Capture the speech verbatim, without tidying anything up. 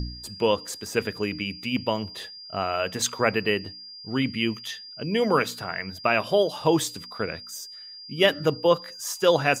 book specifically be debunked, uh, discredited, rebuked uh, numerous times by a whole host of critics. Yet the book still has